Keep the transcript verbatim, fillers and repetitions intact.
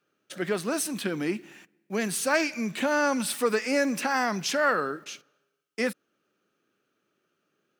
Because listen to me, when Satan comes for the end time church, it's